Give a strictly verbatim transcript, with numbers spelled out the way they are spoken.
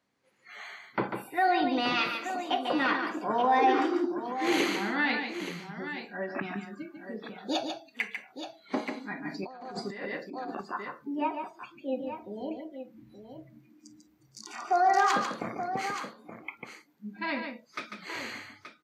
Silly Max, it's not toy. All right. All right. There's the answer. There's the answer. Yep. Yep. Yep. All right, Maxie, you got this bit. You got this bit. Yep. Yep. Yep. Pull it off. Pull it off. Okay.